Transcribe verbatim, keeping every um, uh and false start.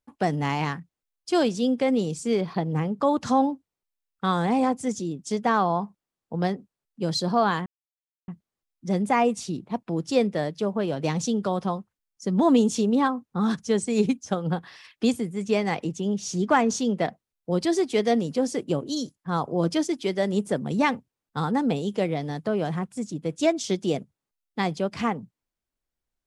本来啊就已经跟你是很难沟通啊，那要自己知道哦。我们有时候啊，人在一起，他不见得就会有良性沟通，是莫名其妙啊，就是一种啊彼此之间呢、啊、已经习惯性的，我就是觉得你就是有意啊，我就是觉得你怎么样啊。那每一个人呢都有他自己的坚持点，那你就看